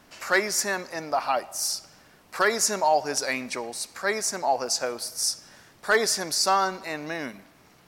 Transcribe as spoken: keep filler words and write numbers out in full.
Praise him in the heights. Praise him, all his angels. Praise him, all his hosts. Praise him, sun and moon.